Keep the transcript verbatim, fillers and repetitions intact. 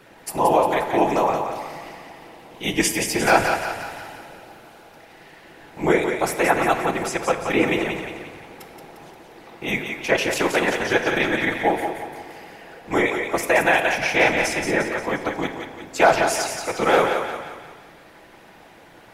Снова в Верховного. И действительно, мы постоянно находимся под бременем. И чаще всего, конечно же, это время грехов. Мы постоянно ощущаем на себе какую-то такую тяжесть, которая